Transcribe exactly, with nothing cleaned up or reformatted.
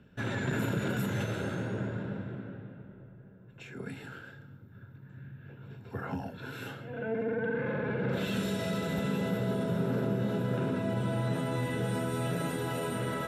Chewie, we're home.